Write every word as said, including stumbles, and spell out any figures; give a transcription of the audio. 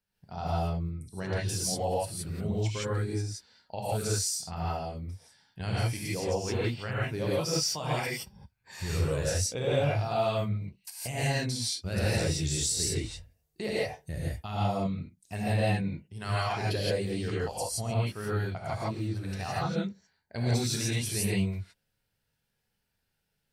um, renters more offers than mortgage brokers office. Um, you know, if you feel weak, rent the office. Like, yeah. Um, and but as you just see, yeah, yeah. Um, and then you know, I had J D here at Potts Point for a couple of years with an accountant, and which was interesting.